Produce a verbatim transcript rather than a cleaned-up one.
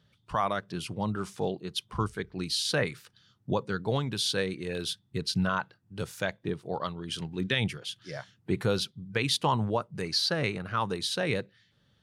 product is wonderful, it's perfectly safe. What they're going to say is it's not defective or unreasonably dangerous. Yeah. Because based on what they say and how they say it,